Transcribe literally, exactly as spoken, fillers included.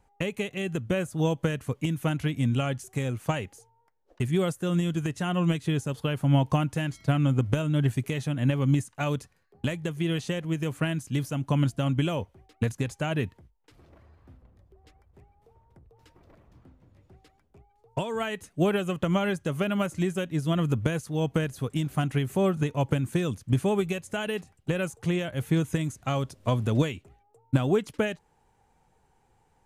aka the best war pet for infantry in large-scale fights. If you are still new to the channel, make sure you subscribe for more content, turn on the bell notification and never miss out. Like the video, share it with your friends, leave some comments down below. Let's get started. Alright, Warriors of Tamaris, the Venomous Lizard is one of the best war pets for infantry for the open fields. Before we get started, let us clear a few things out of the way. Now, which pet